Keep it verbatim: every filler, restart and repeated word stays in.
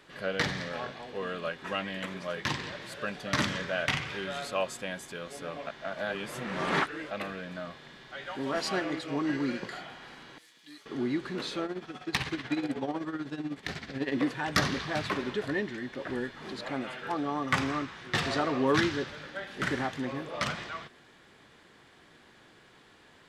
cutting or, or like running, like sprinting, any of that. It was just all standstill. So I, I, it's, I don't really know. Well, last night makes one week. Were you concerned that this could be longer than, and you've had that in the past with a different injury, but where it just kind of hung on, hung on. Is that a worry that it could happen again?